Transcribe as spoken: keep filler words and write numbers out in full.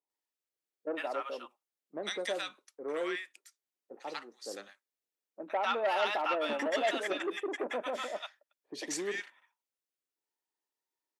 ارجع بقى. من كتب رواية الحرب والسلام؟ انت عامل عيال تعبانه. شكسبير.